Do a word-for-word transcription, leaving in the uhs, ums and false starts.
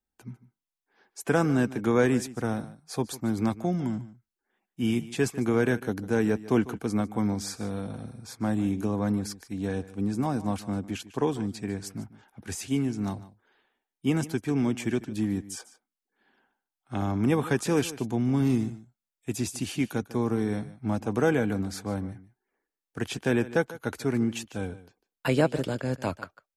Странно это говорить про собственную знакомую. И, честно говоря, когда я только познакомился с Марией Голованевской, я этого не знал. Я знал, что она пишет прозу интересную, а про стихи не знал. И наступил мой черед удивиться. Мне бы хотелось, чтобы мы эти стихи, которые мы отобрали, Алена, с вами, прочитали так, как актеры не читают. А я предлагаю так.